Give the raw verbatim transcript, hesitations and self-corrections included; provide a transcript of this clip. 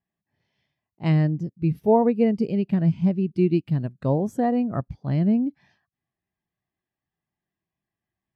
And before we get into any kind of heavy duty kind of goal setting or planning,